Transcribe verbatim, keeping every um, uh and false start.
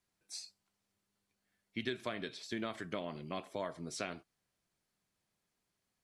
He did find it soon after dawn and not far from the sand.